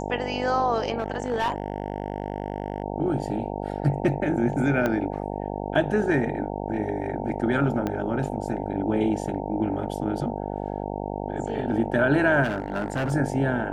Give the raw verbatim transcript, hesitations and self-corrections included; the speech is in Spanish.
perdido en otra ciudad? Uy, sí. Ese era del... Antes de, de, de que hubiera los navegadores, no sé, el Waze, el Google Maps, todo eso, sí. eh, literal era lanzarse así a,